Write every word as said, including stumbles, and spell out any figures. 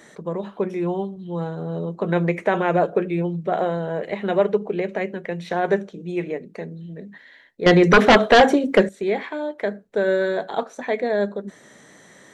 كنت بروح كل يوم، وكنا بنجتمع بقى كل يوم بقى. احنا برضو الكلية بتاعتنا ما كانش عدد كبير، يعني كان يعني الدفعة بتاعتي كانت سياحة، كانت آه، أقصى حاجة كنا